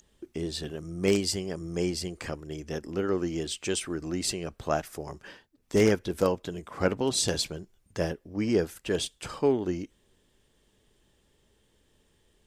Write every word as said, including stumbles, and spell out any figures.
is an amazing, amazing company that literally is just releasing a platform. They have developed an incredible assessment that we have just totally